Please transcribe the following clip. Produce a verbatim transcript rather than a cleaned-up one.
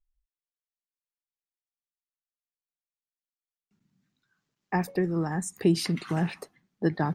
After the last patient left, the doctor